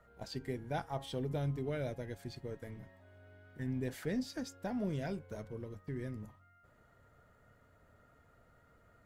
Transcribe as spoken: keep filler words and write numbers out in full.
Así que da absolutamente igual el ataque físico que tenga. En defensa está muy alta, por lo que estoy viendo.